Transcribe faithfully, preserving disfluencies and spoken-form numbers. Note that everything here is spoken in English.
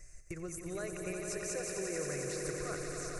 It was like a successfully arranged surprise.